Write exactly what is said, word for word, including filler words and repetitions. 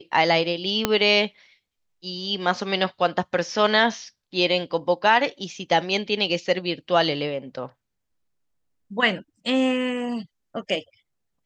al aire libre y más o menos cuántas personas quieren convocar y si también tiene que ser virtual el evento. Bueno, eh, ok.